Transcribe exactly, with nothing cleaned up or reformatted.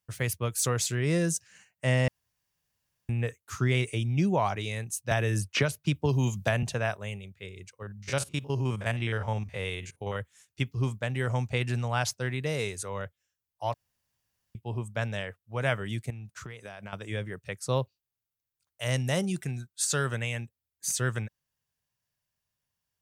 for Facebook Sorcery is, and create a new audience that is just people who've been to that landing page, or just people who have been to your homepage, or people who've been to your homepage in the last thirty days, or all people who've been there, whatever. You can create that now that you have your pixel, and then you can serve an and serve an